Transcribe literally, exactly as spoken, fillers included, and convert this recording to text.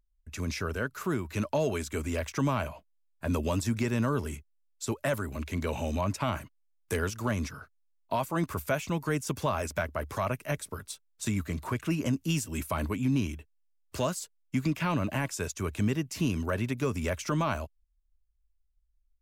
to ensure their crew can always go the extra mile, and the ones who get in early so everyone can go home on time. There's Grainger, offering professional-grade supplies backed by product experts so you can quickly and easily find what you need. Plus, you can count on access to a committed team ready to go the extra mile